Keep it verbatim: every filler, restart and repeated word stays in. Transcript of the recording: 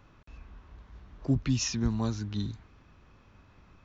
купи себе мозги